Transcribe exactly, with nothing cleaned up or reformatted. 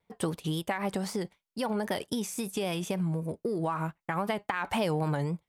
主题大概就是用那个异世界的一些魔物啊，然后再搭配我们